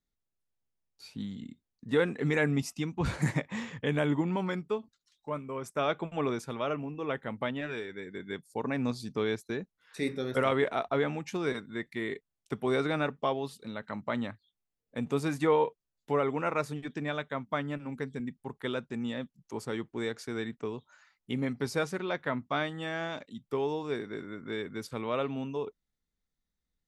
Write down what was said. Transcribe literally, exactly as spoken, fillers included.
Sí, yo, en- mira, en mis tiempos, en algún momento, cuando estaba como lo de salvar al mundo, la campaña de, de, de, de Fortnite, no sé si todavía esté, Sí, todavía pero está. había, a- había mucho de, de que te podías ganar pavos en la campaña. Entonces yo, por alguna razón, yo tenía la campaña, nunca entendí por qué la tenía, o sea, yo podía acceder y todo. Y me empecé a hacer la campaña y todo de, de, de, de de salvar al mundo.